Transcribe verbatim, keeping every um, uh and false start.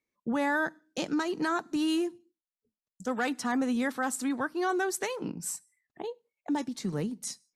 where it might not be the right time of the year for us to be working on those things, right? It might be too late.